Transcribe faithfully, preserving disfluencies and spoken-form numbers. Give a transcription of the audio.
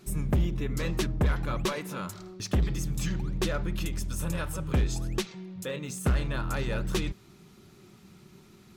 Wie demente Bergarbeiter. Ich gebe diesem Typen derbe Kicks, bis sein Herz zerbricht, wenn ich seine Eier trete.